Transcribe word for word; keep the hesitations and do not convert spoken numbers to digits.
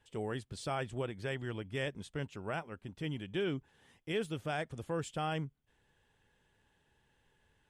stories, besides what Xavier Legette and Spencer Rattler continue to do, is the fact for the first time